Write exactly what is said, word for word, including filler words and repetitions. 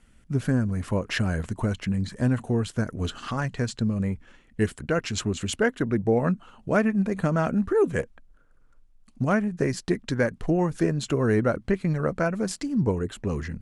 The family fought shy of the questionings, and of course that was high testimony. If the Duchess was respectably born, why didn't they come out and prove it? Why did they stick to that poor, thin story about picking her up out of a steamboat explosion?